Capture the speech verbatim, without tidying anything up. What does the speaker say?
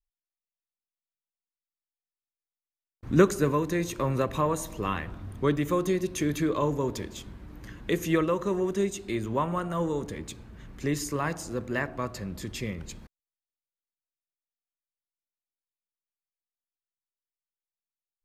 Look the voltage on the power supply. We defaulted to two volt voltage. If your local voltage is one hundred ten voltage, please select the black button to change.